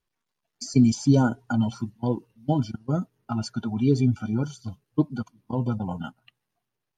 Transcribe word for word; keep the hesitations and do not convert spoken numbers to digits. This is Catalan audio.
S'inicià en el futbol molt jove a les categories inferiors del Club de Futbol Badalona.